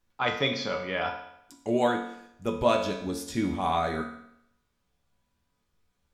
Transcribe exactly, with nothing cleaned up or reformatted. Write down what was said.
I think so, yeah. Or the budget was too high, or